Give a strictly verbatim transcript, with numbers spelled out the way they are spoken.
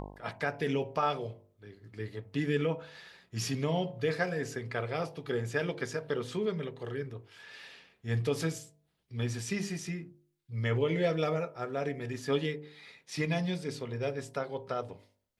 acá te lo pago, le, le pídelo, y si no, déjales encargados tu credencial, lo que sea, pero súbemelo corriendo. Y entonces me dice, sí, sí, sí, me vuelve a hablar, a hablar y me dice, oye, Cien años de soledad está agotado.